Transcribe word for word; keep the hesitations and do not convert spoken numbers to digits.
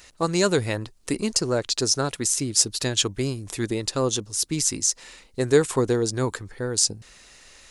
On the other hand, the intellect does not receive substantial being through the intelligible species, and therefore there is no comparison.